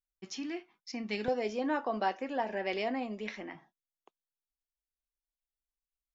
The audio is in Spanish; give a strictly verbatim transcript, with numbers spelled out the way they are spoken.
De Chile se integró de lleno a combatir las rebeliones indígenas.